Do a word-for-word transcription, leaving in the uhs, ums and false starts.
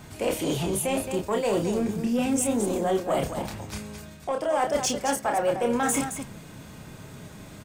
Te fíjense, tipo legging, bien ceñido al cuerpo. Otro dato, chicas, para verte más